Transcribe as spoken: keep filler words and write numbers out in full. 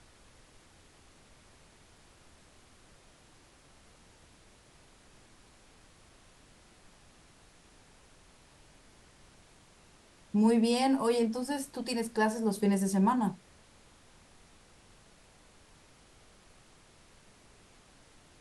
Muy bien. Oye, entonces tú tienes clases los fines de semana.